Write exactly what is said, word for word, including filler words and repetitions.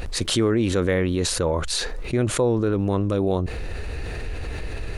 securities of various sorts. He unfolded them one by one.